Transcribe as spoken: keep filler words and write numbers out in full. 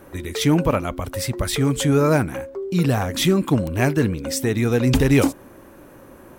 Dirección para la Participación Ciudadana y la Acción Comunal del Ministerio del Interior.